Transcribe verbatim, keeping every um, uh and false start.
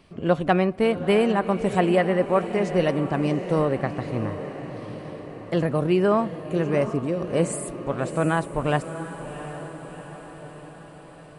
lógicamente, de la Concejalía de Deportes del Ayuntamiento de Cartagena. El recorrido, ¿qué les voy a decir yo? Es por las zonas, por las